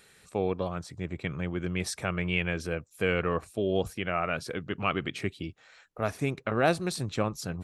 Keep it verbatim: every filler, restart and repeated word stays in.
forward line significantly with a miss coming in as a third or a fourth. You know, I don't, it might be a bit tricky. But I think Erasmus and Johnson,